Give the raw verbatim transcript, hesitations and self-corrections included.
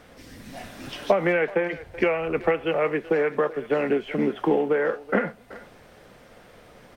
I mean, I think uh, the president obviously had representatives from the school there.